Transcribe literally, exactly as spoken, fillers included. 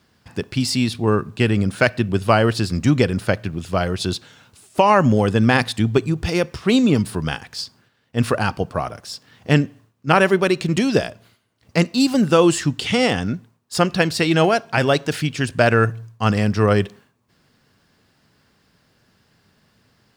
that P Cs were getting infected with viruses and do get infected with viruses far more than Macs do, but you pay a premium for Macs and for Apple products. And not everybody can do that. And even those who can sometimes say, you know what, I like the features better on Android.